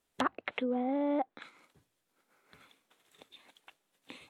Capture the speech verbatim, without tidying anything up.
back to it.